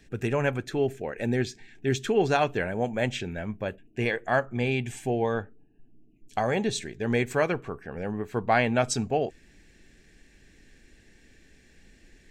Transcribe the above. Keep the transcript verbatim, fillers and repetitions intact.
but they don't have a tool for it. And there's there's tools out there, and I won't mention them, but they aren't made for our industry. They're made for other procurement. They're for buying nuts and bolts.